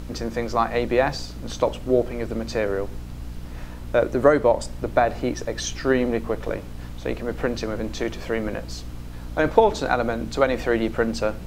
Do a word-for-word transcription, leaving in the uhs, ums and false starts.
in things like A B S and stops warping of the material. Uh, the robots, the bed heats extremely quickly, so you can be printing within two to three minutes. An important element to any three D printer